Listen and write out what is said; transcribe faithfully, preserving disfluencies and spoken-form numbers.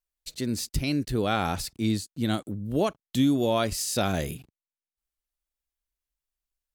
questions tend to ask is, you know, what do I say?